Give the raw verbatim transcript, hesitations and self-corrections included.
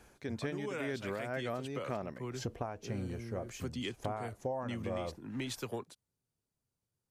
continue to be a drag on the economy. Supply chain disruptions. Fordi at du kan nive det meste rundt.